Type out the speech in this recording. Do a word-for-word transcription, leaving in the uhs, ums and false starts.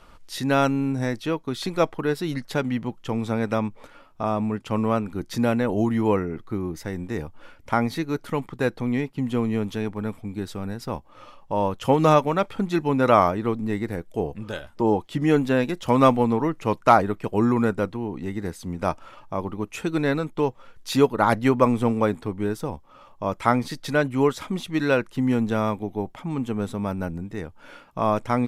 지난해죠. 그 싱가포르에서 일 차 미북 정상회담을 전후한 그 지난해 오, 유월 그 사이인데요. 당시 그 트럼프 대통령이 김정은 위원장에 보낸 공개 서한에서 어, 전화하거나 편지를 보내라 이런 얘기를 했고 네. 또 김 위원장에게 전화번호를 줬다 이렇게 언론에다도 얘기를 했습니다. 아, 그리고 최근에는 또 지역 라디오 방송과 인터뷰에서 어, 당시 지난 유월 삼십일 날 김 위원장하고 그 판문점에서 만났는데요. 어, 당시